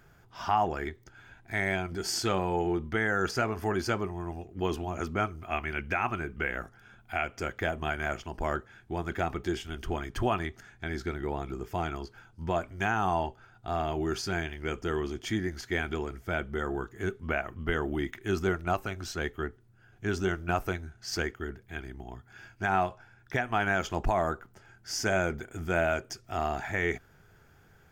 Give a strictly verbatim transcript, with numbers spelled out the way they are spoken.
Holly. And so Bear seven forty-seven was one, has been, I mean, a dominant bear at uh, Katmai National Park. Won the competition in twenty twenty, and he's going to go on to the finals. But now uh, we're saying that there was a cheating scandal in Fat Bear, work, Bear Week. Is there nothing sacred? Is there nothing sacred anymore? Now, Katmai National Park said that, uh, hey,